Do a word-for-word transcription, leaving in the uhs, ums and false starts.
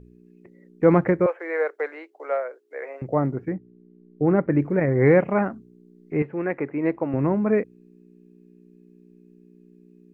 Yo más que todo soy de ver películas de vez en cuando, ¿sí? Una película de guerra es una que tiene como nombre